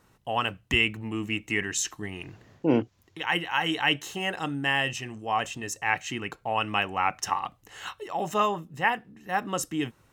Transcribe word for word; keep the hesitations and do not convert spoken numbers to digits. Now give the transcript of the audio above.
on a big movie theater screen. Hmm. I, I I can't imagine watching this actually like on my laptop. Although that that must be a